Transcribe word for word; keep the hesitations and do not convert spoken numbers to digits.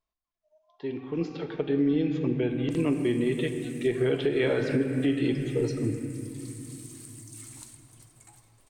Den Kunstakademien von Berlin und Venedig gehörte er als Mitglied ebenfalls an.